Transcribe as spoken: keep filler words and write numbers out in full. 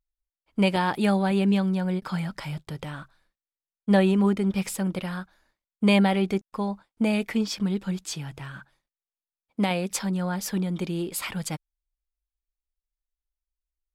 내가 여호와의 명령을 거역하였도다. 너희 모든 백성들아, 내 말을 듣고 내 근심을 볼지어다. 나의 처녀와 소년들이 사로잡